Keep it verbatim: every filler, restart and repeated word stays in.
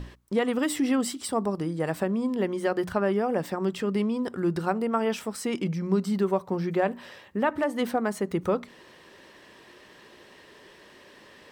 Il y a les vrais sujets aussi qui sont abordés. Il y a la famine, la misère des travailleurs, la fermeture des mines, le drame des mariages forcés et du maudit devoir conjugal, la place des femmes à cette époque.